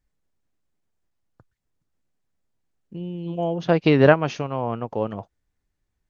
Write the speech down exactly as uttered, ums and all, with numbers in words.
No, vos sabés que drama yo no, no conozco.